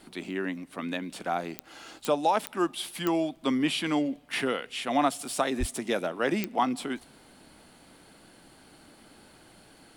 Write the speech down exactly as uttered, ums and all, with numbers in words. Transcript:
to hearing from them today. So life groups fuel the missional church. I want us to say this together. Ready? One, two.